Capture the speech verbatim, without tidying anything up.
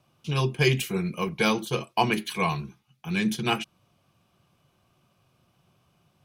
National patron of Delta Omicron, an international